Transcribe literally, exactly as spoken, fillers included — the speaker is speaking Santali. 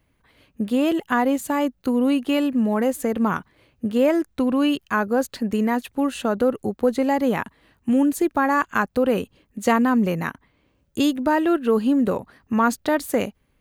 ᱜᱮᱞ ᱟᱨᱮᱥᱟᱭ ᱛᱩᱨᱩᱭ ᱜᱮᱞ ᱢᱚᱲᱮ ᱥᱮᱨᱢᱟ ᱜᱮᱞ ᱛᱩᱨᱩᱭ ᱟᱜᱚᱥᱴ ᱫᱤᱱᱟᱡᱽᱯᱩᱨ ᱥᱚᱫᱚᱨ ᱩᱯᱚᱡᱮᱞᱟ ᱨᱮᱭᱟᱜ ᱢᱩᱱᱥᱤᱯᱟᱲᱟ ᱟᱛᱳ ᱨᱮᱭ ᱡᱟᱱᱟᱢ ᱞᱮᱱᱟ᱾ ᱤᱠᱵᱟᱞᱩᱨ ᱨᱚᱦᱤᱢ ᱫᱚ ᱢᱟᱥᱴᱟᱨᱥ ᱮ